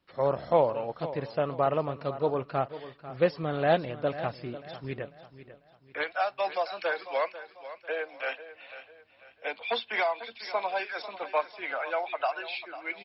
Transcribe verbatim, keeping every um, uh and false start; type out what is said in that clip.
xoor oo ka tirsan baarlamaanka gobolka Westmanland ee dalkaasi Sweden. aad baad maasantahay Ridwan. xusbiga aan ka tirsanahay ee Central Party-ga ayaa waxa dhacday shirweyne